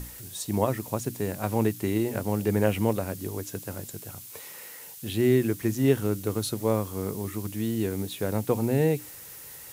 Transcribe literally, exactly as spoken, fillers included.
six mois, je crois, c'était avant l'été, avant le déménagement de la radio, et cetera, et cetera. J'ai le plaisir de recevoir aujourd'hui M. Alain Tornet.